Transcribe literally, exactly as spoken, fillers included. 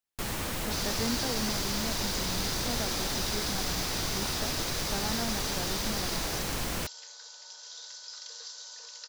Representa una línia continuista del classicisme renaixentista que va en el naturalisme de l'Itàlia.